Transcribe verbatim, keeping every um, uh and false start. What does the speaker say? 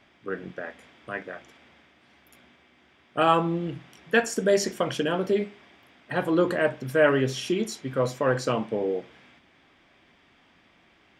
bring it back like that. Um, that's the basic functionality. Have a look at the various sheets, because, for example,